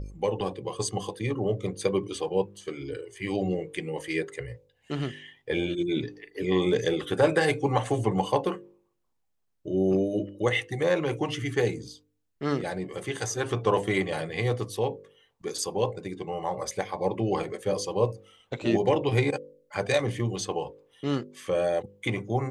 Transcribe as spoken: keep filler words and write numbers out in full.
برضه هتبقى خصم خطير وممكن تسبب اصابات في ال- فيهم وممكن وفيات كمان. مهم. ال- ال- القتال ده هيكون محفوف بالمخاطر و- واحتمال ما يكونش فيه فايز، مم. يعني يبقى فيه خسائر في الطرفين، يعني هي تتصاب باصابات نتيجه ان هم معاهم اسلحه برضه وهيبقى فيها اصابات، اكيد. وبرضه هي هتعمل فيهم اصابات، مم. فممكن يكون